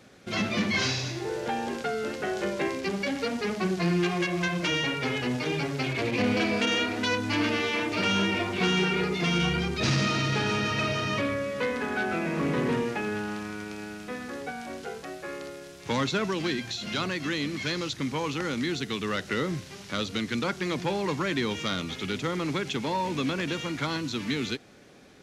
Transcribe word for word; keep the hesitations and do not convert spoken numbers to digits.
For several weeks, Johnny Green, famous composer and musical director, has been conducting a poll of radio fans to determine which of all the many different kinds of music